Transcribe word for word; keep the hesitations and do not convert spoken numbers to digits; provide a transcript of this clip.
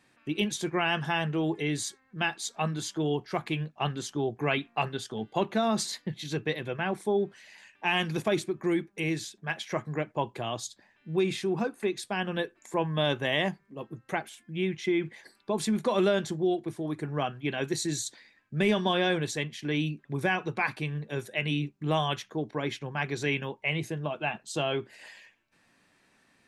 The Instagram handle is Matt's underscore trucking underscore great underscore podcast, which is a bit of a mouthful. And the Facebook group is Matt's Trucking Great Podcast. We shall hopefully expand on it from uh, there, like with perhaps YouTube. But obviously, we've got to learn to walk before we can run. You know, this is me on my own, essentially, without the backing of any large corporation or magazine or anything like that. So